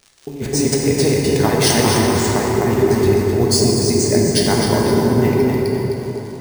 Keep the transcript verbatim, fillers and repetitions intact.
Universität, die drei Schweizer Freien Universität Bozen besitzt einen Standort in Nijmegen.